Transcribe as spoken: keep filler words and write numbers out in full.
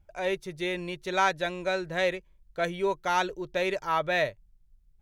अछि जे निचला जङ्गल धरि कहिओ काल उतरि आबय।